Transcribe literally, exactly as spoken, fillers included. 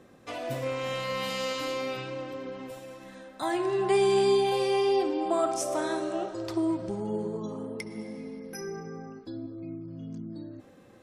Anh đi một sáng thu buồn,